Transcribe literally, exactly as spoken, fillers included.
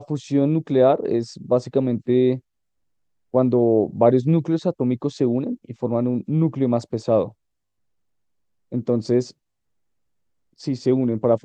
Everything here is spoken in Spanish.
fusión nuclear es básicamente cuando varios núcleos atómicos se unen y forman un núcleo más pesado. Entonces, si se unen para